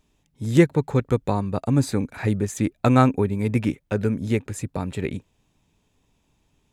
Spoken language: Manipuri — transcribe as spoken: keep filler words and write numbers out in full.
ꯌꯦꯛꯄ ꯈꯣꯠꯄ ꯄꯥꯝꯕ ꯑꯃꯁꯨꯡ ꯍꯩꯕꯁꯤ ꯑꯉꯥꯡ ꯑꯣꯏꯔꯤꯉꯩꯗꯒꯤ ꯑꯗꯨꯝ ꯌꯦꯛꯄꯁꯤ ꯄꯥꯝꯖꯔꯛꯏ꯫